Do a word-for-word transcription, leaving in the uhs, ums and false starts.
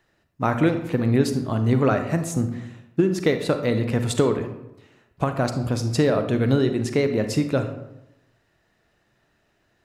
Mark Lyng, Flemming Nielsen og Nikolaj Hansen. Videnskab, så alle kan forstå det. Podcasten præsenterer og dykker ned i videnskabelige artikler,